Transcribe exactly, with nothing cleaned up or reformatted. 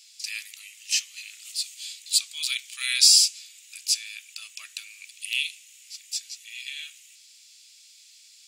there, you know, you will show here also. So suppose I press, let's say, the button A, so it says A here,